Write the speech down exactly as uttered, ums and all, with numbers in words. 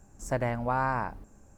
แสดงว่า